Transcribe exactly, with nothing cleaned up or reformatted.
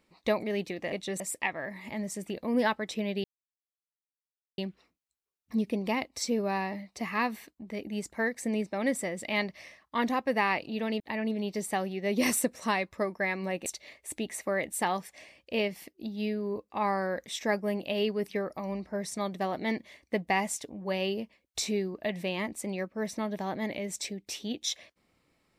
don't really do this. It just ever. And this is the only opportunity you can get to uh, to have the, these perks and these bonuses. And on top of that, you don't even, I don't even need to sell you the Yes Supply program. Like, it speaks for itself. If you are struggling, A, with your own personal development, the best way to advance in your personal development is to teach.